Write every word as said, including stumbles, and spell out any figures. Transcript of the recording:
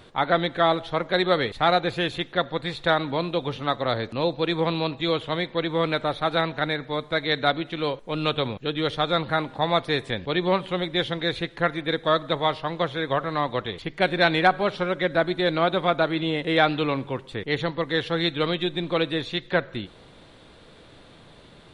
আগামীকাল সরকারিভাবে সারা দেশে শিক্ষা প্রতিষ্ঠান বন্ধ ঘোষণা করা হয়েছে। নৌ পরিবহন মন্ত্রী ও শ্রমিক পরিবহন নেতা শাহজাহান খানের পদত্যাগের দাবি ছিল অন্যতম, যদিও শাহজাহান খান ক্ষমা চেয়েছেন। পরিবহন শ্রমিকদের সঙ্গে শিক্ষার্থীদের কয়েক দফা সংঘর্ষের ঘটনাও ঘটে। শিক্ষার্থীরা নিরাপদ সড়কের দাবিতে নয় দফা দাবি নিয়ে এই আন্দোলন করছে। এ সম্পর্কে শহীদ রমিজউদ্দিন কলেজের শিক্ষার্থী